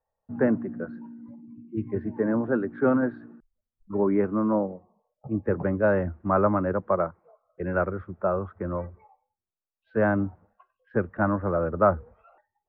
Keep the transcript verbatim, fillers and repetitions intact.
auténticas y que si tenemos elecciones, el gobierno no intervenga de mala manera para generar resultados que no sean cercanos a la verdad.